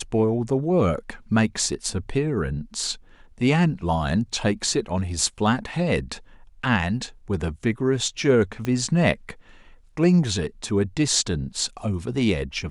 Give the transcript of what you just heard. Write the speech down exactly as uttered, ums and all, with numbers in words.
spoil the work makes its appearance. The antlion takes it on his flat head and, with a vigorous jerk of his neck, flings it to a distance over the edge of